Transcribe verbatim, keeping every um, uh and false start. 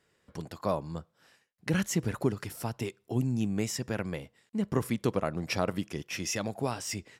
punto com. Grazie per quello che fate ogni mese per me. Ne approfitto per annunciarvi che ci siamo quasi.